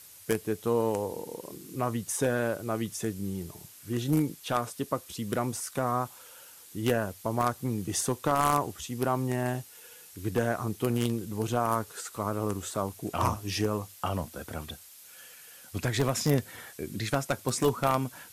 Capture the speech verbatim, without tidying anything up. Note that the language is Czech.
Opět je to na více, na více dní. No. V jižní části pak Příbramská je památník Vysoká u Příbramě, kde Antonín Dvořák skládal Rusálku a ano, žil. Ano, to je pravda. No takže vlastně, když vás tak poslouchám,